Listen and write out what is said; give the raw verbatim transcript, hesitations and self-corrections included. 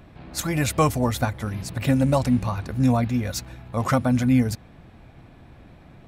Swedish Bofors factories became the melting pot of new ideas, while Krupp engineers